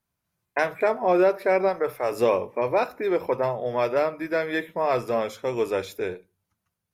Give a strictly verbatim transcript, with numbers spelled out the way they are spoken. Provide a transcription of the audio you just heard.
کم کم عادت کردم به فضا و وقتی به خودم اومدم دیدم یک ماه از دانشگاه گذشته.